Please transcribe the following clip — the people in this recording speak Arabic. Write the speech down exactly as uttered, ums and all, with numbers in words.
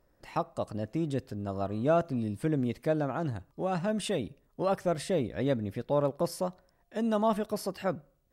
تحقق نتيجة النظريات اللي الفيلم يتكلم عنها. وأهم شيء وأكثر شيء عجبني في طور القصة إنه ما في قصة حب،